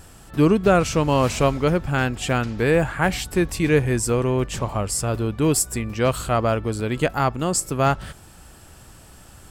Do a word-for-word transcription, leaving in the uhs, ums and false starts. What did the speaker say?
درود بر شما. شامگاه پنجشنبه هشت تیر هزار و چهارصد و دو است. اینجا خبرگزاری که ابناست و